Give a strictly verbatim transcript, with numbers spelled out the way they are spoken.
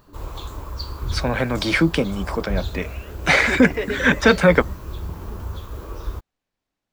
その辺の岐阜県に行くことになってちょっとなんか